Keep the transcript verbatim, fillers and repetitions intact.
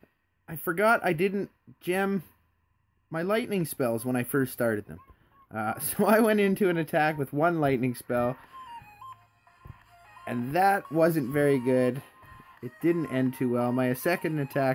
I forgot I didn't gem my lightning spells when I first started them. Uh, so I went into an attack with one lightning spell, and that wasn't very good. It didn't end too well. My second attack